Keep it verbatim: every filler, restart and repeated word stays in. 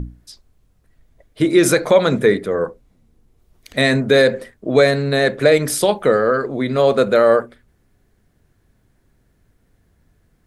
He is a commentator. And uh, when uh, playing soccer, we know that there are